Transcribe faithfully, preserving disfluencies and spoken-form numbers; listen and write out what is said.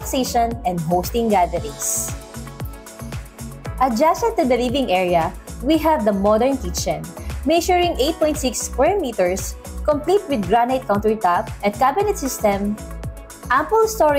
relaxation, and hosting gatherings. Adjacent to the living area, we have the modern kitchen, measuring eight point six square meters, complete with granite countertop and cabinet system, ample storage